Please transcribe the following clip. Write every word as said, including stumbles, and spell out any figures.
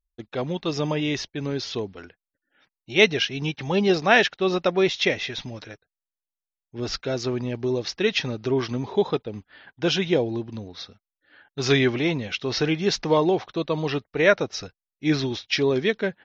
Кому-то за моей спиной соболь. Едешь, и ни тьмы не знаешь, кто за тобой из чащи смотрит. Высказывание было встречено дружным хохотом, даже я улыбнулся. Заявление, что среди стволов кто-то может прятаться, из уст человека,